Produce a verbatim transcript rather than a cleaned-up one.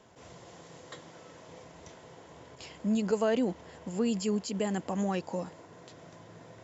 не говорю выйди у тебя на помойку